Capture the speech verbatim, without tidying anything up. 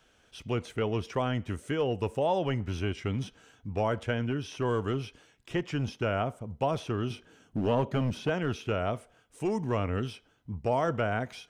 Splitsville is trying to fill the following positions: bartenders, servers, kitchen staff, bussers, welcome center staff, food runners, barbacks,